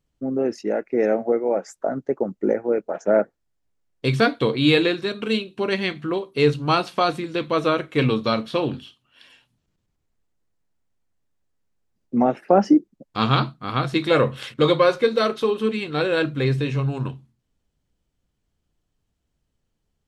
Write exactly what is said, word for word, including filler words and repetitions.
mundo decía que era un juego bastante complejo de pasar. Exacto, y el Elden Ring, por ejemplo, es más fácil de pasar que los Dark Souls. Más fácil, Ajá, ajá, sí, claro. Lo que pasa es que el Dark Souls original era el PlayStation uno.